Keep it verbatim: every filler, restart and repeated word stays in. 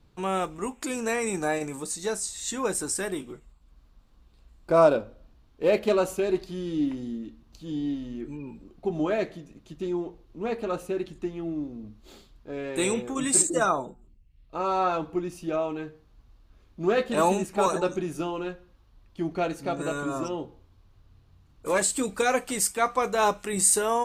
Uma Brooklyn Nine-Nine. Você já assistiu essa série, Igor? Cara, é aquela série que. Que. Hum. Como é? Que, que tem um. Não é aquela série que tem um. Tem um É, um, pri- um- policial. ah, um policial, né? Não é É aquele que ele um. po- escapa da prisão, né? Que o cara escapa da Não. prisão. Eu acho que o cara que escapa da prisão